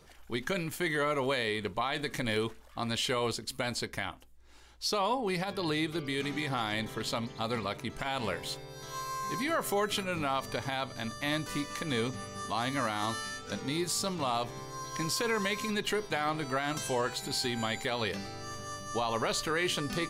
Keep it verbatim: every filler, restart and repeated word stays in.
We couldn't figure out a way to buy the canoe on the show's expense account. So we had to leave the beauty behind for some other lucky paddlers. If you are fortunate enough to have an antique canoe lying around that needs some love, consider making the trip down to Grand Forks to see Mike Elliott. While a restoration takes